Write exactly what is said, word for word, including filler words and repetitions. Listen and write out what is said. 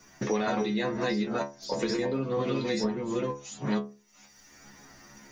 Temporada brillante de Gilbert, ofreciendo los números de diseño Brooks.